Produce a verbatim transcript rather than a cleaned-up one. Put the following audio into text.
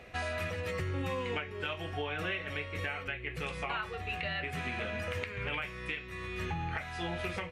Ooh. Like double boil it and make it down, make it so soft. That would be good. This would be good. Mm. And like dip pretzels or something.